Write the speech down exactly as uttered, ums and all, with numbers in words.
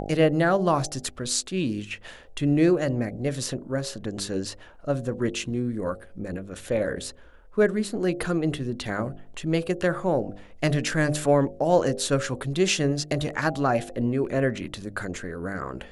It had now lost its prestige to new and magnificent residences of the rich New York men of affairs, who had recently come into the town to make it their home and to transform all its social conditions and to add life and new energy to the country around.